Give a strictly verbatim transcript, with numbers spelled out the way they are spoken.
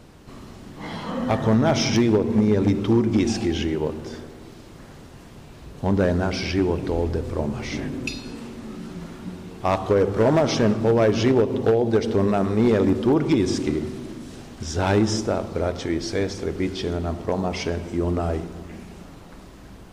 Ako naš život nije liturgijski život, onda je naš život ovdje promašen. Ako je promašen ovaj život ovdje što nam nije liturgijski, zaista, braćo i sestre, bit će nam promašen i onaj